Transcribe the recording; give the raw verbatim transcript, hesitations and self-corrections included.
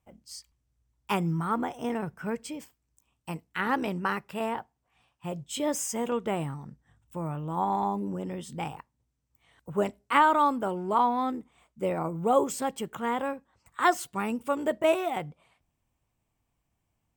and Mama in her kerchief, and I'm in my cap, had just settled down for a long winter's nap. When out on the lawn there arose such a clatter, I sprang from the bed